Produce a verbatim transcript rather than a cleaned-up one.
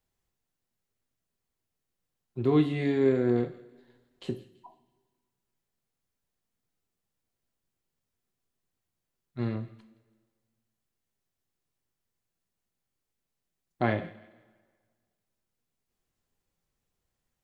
どういうけ、うん。はい。